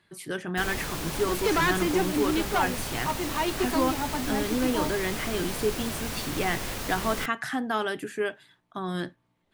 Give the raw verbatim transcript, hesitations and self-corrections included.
取得什么样的成就，做什么样的工作，挣多少钱。他说，嗯，因为有的人他有一些濒死体验，然后他看到了就是，嗯、呃。